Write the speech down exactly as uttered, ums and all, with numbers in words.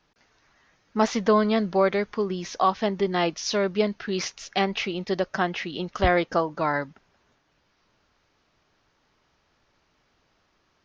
Macedonian border police often denied Serbian priests entry into the country in clerical garb.